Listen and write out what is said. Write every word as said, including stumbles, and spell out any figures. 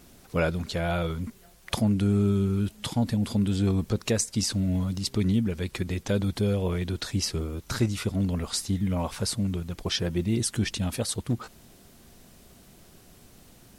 Voilà, donc il y a trente-deux, trente et un trente-deux podcasts qui sont disponibles avec des tas d'auteurs et d'autrices très différents dans leur style, dans leur façon de, d'approcher la B D. Et ce que je tiens à faire surtout,